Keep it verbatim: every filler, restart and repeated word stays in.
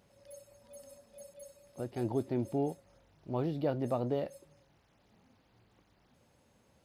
avec un gros tempo. On va juste garder Bardet.